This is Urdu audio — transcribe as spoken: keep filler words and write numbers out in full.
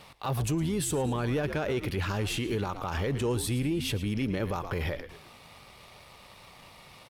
افجویی صومالیہ کا ایک رہائشی علاقہ ہے جو زیریں شبیلی میں واقع ہے۔